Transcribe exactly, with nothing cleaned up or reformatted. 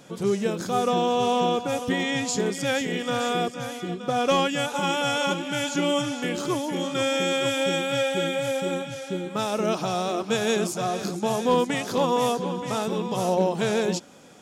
توی خراب پیش زینب برای عمه جون میخونه، مرهم زخمامو میخوام من ماهش